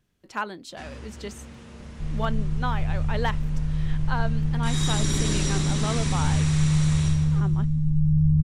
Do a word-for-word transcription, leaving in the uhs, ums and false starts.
the talent show. It was just one night I, I left um, and I started singing um, a lullaby. Um, I